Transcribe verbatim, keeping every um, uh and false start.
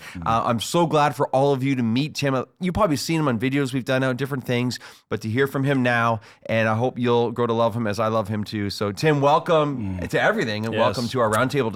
Mm-hmm. Uh, I'm so glad for all of you to meet Tim. You've probably seen him on videos we've done out, different things, but to hear from him now, and I hope you'll grow to love him as I love him too. So Tim, welcome mm. to everything, and yes. welcome to our roundtable